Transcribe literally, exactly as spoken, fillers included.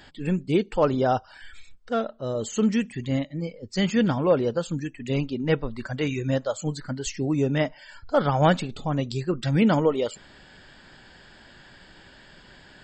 rim de tolia ta sumju tuden ni zenshu nanglo le ta sumju tuden ki nepab di khande yume ta sungji khande shu yume ta rawan chi thone ge ge dhami nanglo le